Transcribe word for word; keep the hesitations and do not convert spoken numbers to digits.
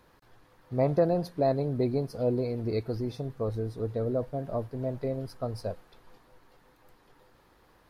Maintenance planning begins early in the acquisition process with development of the maintenance concept.